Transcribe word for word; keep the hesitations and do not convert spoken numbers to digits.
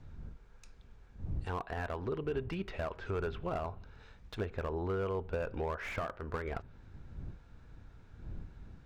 And I'll add a little bit of detail to it as well to make it a little bit more sharp and bring out